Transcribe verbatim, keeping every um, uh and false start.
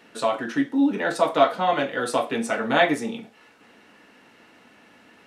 Doctor Treat Booligan, Airsoft dot com, and Airsoft Insider Magazine.